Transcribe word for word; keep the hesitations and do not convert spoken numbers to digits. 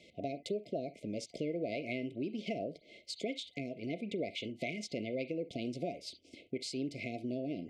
About two o'clock the mist cleared away, and we beheld, stretched out in every direction, vast and irregular plains of ice, which seemed to have no end.